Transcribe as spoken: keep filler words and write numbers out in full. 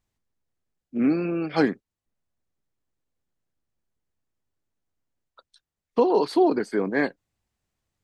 うーん、はい。そう、そうですよね。